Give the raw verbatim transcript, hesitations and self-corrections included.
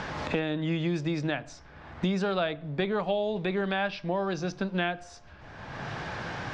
and you use these nets. These are like bigger hole, bigger mesh, more resistant nets.